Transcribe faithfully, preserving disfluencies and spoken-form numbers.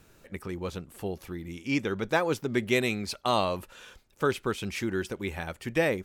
technically wasn't full three D either, but that was the beginnings of first-person shooters that we have today.